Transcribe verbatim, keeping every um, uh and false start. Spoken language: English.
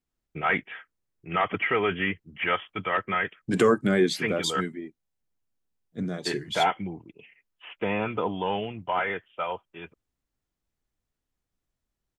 Knight, not the trilogy, just The Dark Knight. The Dark Knight is Singular. The best movie in that series. It, that movie, stand alone by itself, is